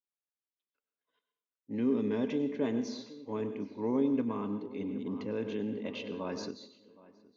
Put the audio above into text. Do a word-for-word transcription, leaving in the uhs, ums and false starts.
New emerging trends point to growing demand in intelligent edge devices.